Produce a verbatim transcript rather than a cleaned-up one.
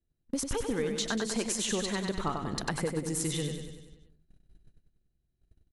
Miss Etheridge undertakes the shorthand department, I said with decision.